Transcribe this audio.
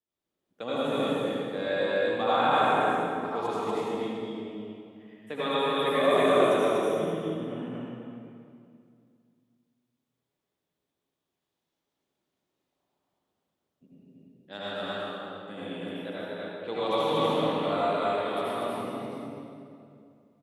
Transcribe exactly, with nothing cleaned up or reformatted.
Então, assim, é, no básico, a pessoa se define. Você gosta de